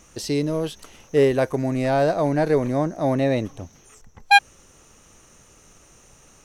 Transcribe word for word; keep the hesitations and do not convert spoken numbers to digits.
Vecinos, eh, la comunidad a una reunión, a un evento.